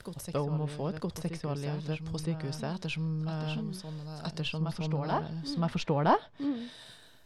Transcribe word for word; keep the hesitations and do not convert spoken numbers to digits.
be om å få et godt seksualliv på sykehuset, ettersom, ettersom, sånn, ettersom jeg forstår det. Som jeg forstår det. Mm.